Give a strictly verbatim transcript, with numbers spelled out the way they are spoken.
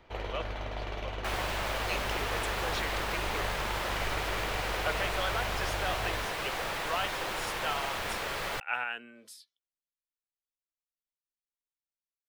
Well, thank you. It's a pleasure to be here. Okay, so I like to start things right at the start, and